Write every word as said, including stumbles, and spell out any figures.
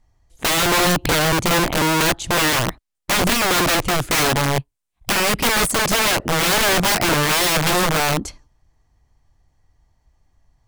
family, parenting, and much more, every Monday through Friday. And you can listen to it whenever and wherever you want.